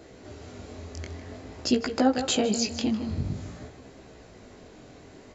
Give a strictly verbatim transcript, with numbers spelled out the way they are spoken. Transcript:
тик так часики